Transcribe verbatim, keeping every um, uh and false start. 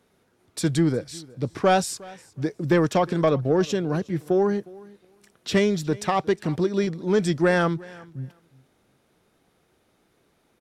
to do this. The press, they were talking about abortion right before it. Changed the topic completely. Lindsey Graham